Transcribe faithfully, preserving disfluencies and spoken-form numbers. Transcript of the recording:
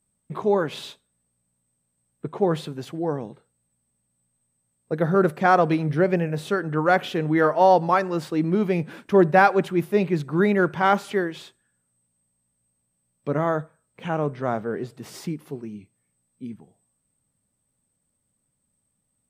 course, the course of this world. Like a herd of cattle being driven in a certain direction, we are all mindlessly moving toward that which we think is greener pastures. But our cattle driver is deceitfully evil.